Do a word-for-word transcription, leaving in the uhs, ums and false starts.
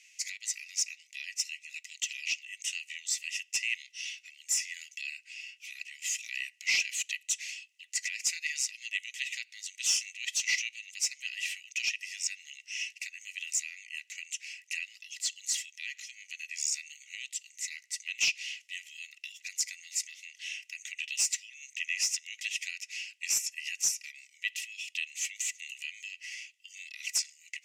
Es gab es alles an Beiträgen, Reportagen, Interviews, welche Themen haben uns hier bei Radio Frei beschäftigt. Und gleichzeitig ist auch mal die Möglichkeit, mal so ein bisschen durchzustöbern, was haben wir eigentlich für unterschiedliche Sendungen. Ich kann immer wieder sagen, ihr könnt gerne auch zu uns vorbeikommen, wenn ihr diese Sendung hört und sagt, Mensch, wir wollen auch ganz gerne was machen, dann könnt ihr das tun. Die nächste Möglichkeit ist jetzt am Mittwoch, den fünften November um achtzehn Uhr.